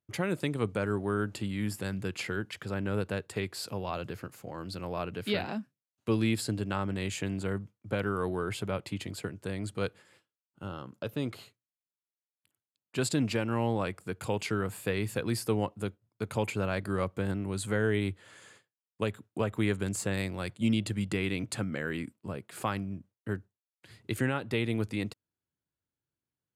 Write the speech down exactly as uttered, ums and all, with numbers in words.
I'm trying to think of a better word to use than the church, because I know that that takes a lot of different forms and a lot of different yeah. beliefs and denominations are better or worse about teaching certain things. But um, I think just in general, like the culture of faith, at least the one, the the culture that I grew up in was very like like we have been saying, like you need to be dating to marry, like find, or if you're not dating with the intent,